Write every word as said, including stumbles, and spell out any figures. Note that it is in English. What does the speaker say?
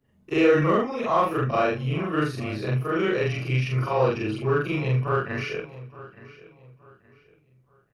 They are normally offered by the universities and further education colleges working in partnership.